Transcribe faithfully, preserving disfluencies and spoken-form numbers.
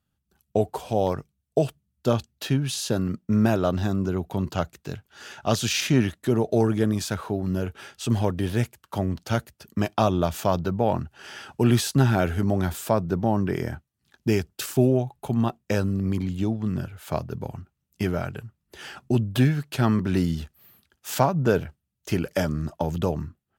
och har åtta tusen mellanhänder och kontakter. Alltså kyrkor och organisationer som har direkt kontakt med alla fadderbarn. Och lyssna här hur många fadderbarn det är. Det är två komma en miljoner fadderbarn i världen. Och du kan bli fadder till en av dem.